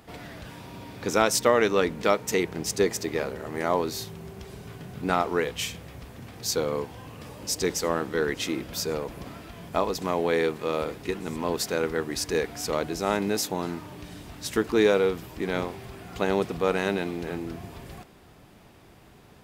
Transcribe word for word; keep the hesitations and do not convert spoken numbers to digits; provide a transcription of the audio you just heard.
Because I started like duct taping sticks together. I mean, I was not rich, so sticks aren't very cheap. So that was my way of uh, getting the most out of every stick. So I designed this one strictly out of, you know, playing with the butt end and, and